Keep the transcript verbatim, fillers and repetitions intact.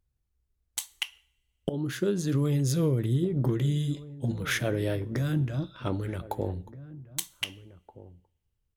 Omushozi Rwenzori guri omu sharo ya Uganda hamwe na Congo.